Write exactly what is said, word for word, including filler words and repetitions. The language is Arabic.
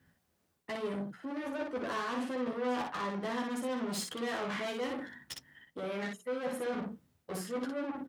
أيوه، في ناس بقى بتبقى عارفة اللي هو عندها مثلًا مشكلة أو حاجة يعني نفسية بسبب أسرتهم